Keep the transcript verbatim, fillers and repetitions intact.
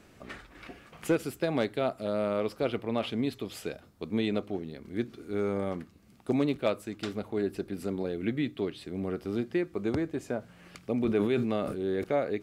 Це система, яка розкаже про наше місто все. От ми її наповнюємо. Від комунікацій, які знаходяться під землею, в будь-якій точці ви можете зайти, подивитися, там буде видно, яка